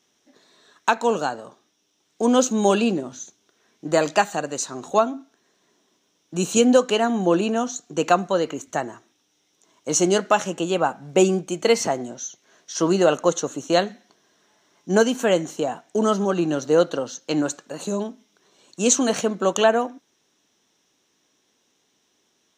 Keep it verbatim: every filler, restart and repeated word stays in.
ha colgado unos molinos de Alcázar de San Juan diciendo que eran molinos de Campo de Cristana. El señor paje, que lleva veintitrés años subido al coche oficial, no diferencia unos molinos de otros en nuestra región y es un ejemplo claro